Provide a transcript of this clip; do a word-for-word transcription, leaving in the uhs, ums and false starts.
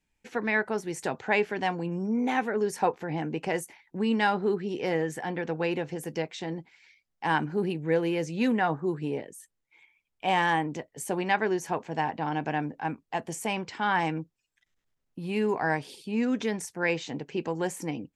for miracles. We still pray for them. We never lose hope for him because we know who he is under the weight of his addiction, um, who he really is. You know who he is. And so we never lose hope for that, Donna. But I'm, I'm at the same time, you are a huge inspiration to people listening.